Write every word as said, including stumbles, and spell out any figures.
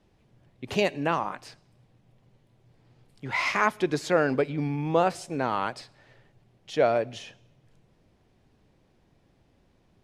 You can't not. You have to discern, but you must not judge.